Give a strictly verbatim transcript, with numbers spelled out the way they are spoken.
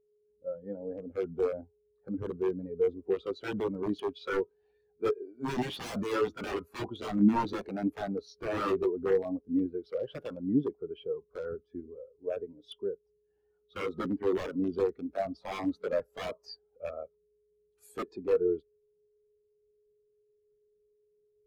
uh, you know, we haven't heard uh, haven't heard of very many of those before. So I started doing the research. So the, the initial idea was that I would focus on the music and then find the story that would go along with the music. So I actually found the music for the show prior to uh, writing the script. So I was digging through a lot of music and found songs that I thought uh, fit together as